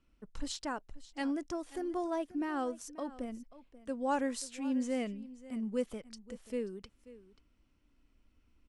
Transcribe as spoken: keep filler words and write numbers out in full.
pushed up, and little thimble-like mouths open. The water streams in, and with it the food.